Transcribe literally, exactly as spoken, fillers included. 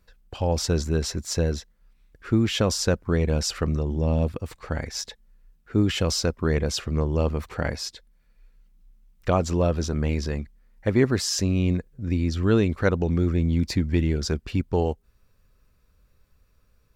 Paul says this, it says, "Who shall separate us from the love of Christ? Who shall separate us from the love of Christ?" God's love is amazing. Have you ever seen these really incredible moving YouTube videos of people